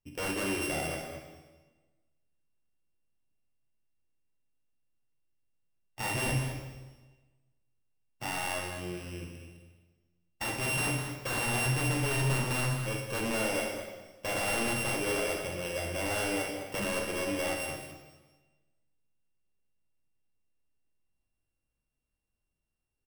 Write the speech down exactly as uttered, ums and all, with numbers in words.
organizada.